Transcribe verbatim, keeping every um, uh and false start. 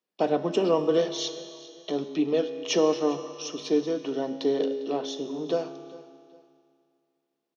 Para muchos hombres, el primer chorro sucede durante la segunda